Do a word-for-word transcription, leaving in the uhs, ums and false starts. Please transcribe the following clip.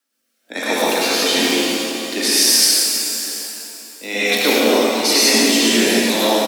えー、です。えー、今日はにせんじゅうねんの